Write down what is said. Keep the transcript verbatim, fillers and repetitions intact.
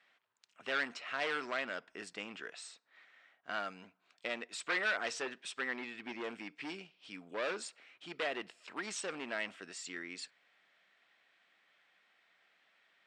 their entire lineup is dangerous. Um, and Springer, I said Springer needed to be the M V P. He was. He batted three seventy-nine for the series.